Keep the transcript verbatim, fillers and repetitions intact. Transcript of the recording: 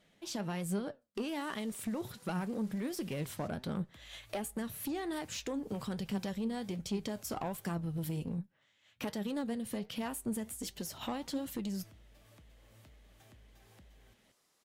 Möglicherweise eher ein Fluchtwagen und Lösegeld forderte. Erst nach viereinhalb Stunden konnte Katharina den Täter zur Aufgabe bewegen. Katharina Benefeld-Kersten setzt sich bis heute für dieses